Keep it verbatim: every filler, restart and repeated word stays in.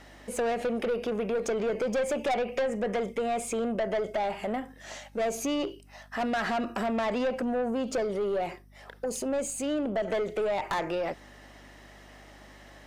सो F इनक्रे की video चल रही होती है, जैसे कैरेक्टर्स बदलते हैं सीन बदलता है है ना, वैसी हम हम हमारी एक मूवी चल रही है उसमें सीन बदलते हैं आगे आगे।